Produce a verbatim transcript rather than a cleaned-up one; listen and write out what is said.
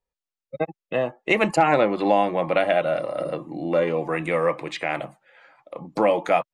Yeah, even Thailand was a long one, but I had a, a layover in Europe, which kind of broke up